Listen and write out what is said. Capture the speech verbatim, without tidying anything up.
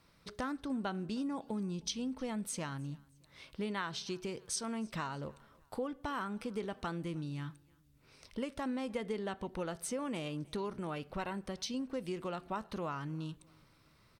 Soltanto un bambino ogni cinque anziani. Le nascite sono in calo, colpa anche della pandemia. L'età media della popolazione è intorno ai quarantacinque virgola quattro anni.